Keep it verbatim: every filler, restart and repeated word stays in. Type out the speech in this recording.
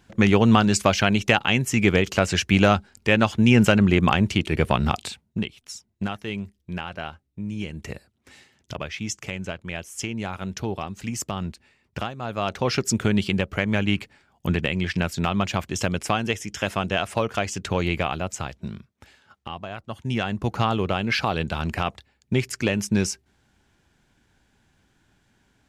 Millionenmann ist wahrscheinlich der einzige Weltklasse-Spieler, der noch nie in seinem Leben einen Titel gewonnen hat. Nichts. Nothing, nada, niente. Dabei schießt Kane seit mehr als zehn Jahren Tore am Fließband. Dreimal war er Torschützenkönig in der Premier League und in der englischen Nationalmannschaft ist er mit zweiundsechzig Treffern der erfolgreichste Torjäger aller Zeiten. Aber er hat noch nie einen Pokal oder eine Schale in der Hand gehabt. Nichts Glänzendes.